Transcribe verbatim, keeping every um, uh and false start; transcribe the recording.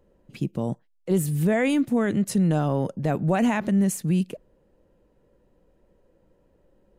people. It is very important to know that what happened this week